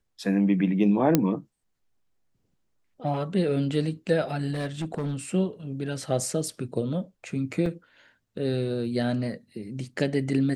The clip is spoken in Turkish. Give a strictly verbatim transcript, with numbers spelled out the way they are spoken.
Senin bir bilgin var mı? Abi öncelikle alerji konusu biraz hassas bir konu. Çünkü e, yani e, dikkat edilmesi